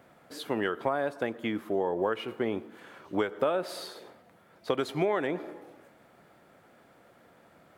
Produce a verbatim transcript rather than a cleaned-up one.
From your class, thank you for worshiping with us. So this morning,